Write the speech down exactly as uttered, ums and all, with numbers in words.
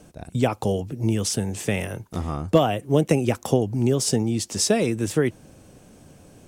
that. Jakob Nielsen fan. Uh-huh. But one thing Jakob Nielsen used to say that's very